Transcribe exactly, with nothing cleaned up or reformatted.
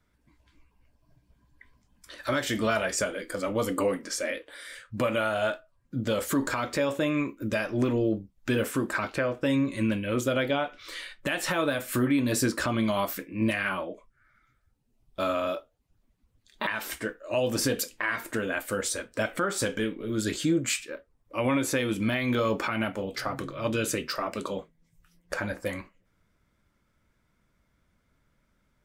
I'm actually glad I said it because I wasn't going to say it. But uh, the fruit cocktail thing, that little bit of fruit cocktail thing in the nose that I got, that's how that fruitiness is coming off now. Uh, after all the sips after that first sip. That first sip, it, it was a huge, I want to say it was mango, pineapple, tropical. I'll just say tropical kind of thing.